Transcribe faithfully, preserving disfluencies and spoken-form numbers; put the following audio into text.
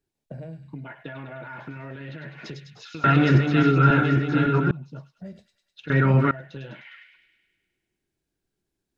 uh-huh. come back down about half an hour later, just slanging things, slanging things, so right. straight over to